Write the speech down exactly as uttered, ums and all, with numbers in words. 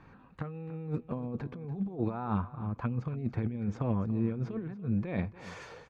당 어, 대통령 후보가 어, 당선이 되면서 이제 연설을 했는데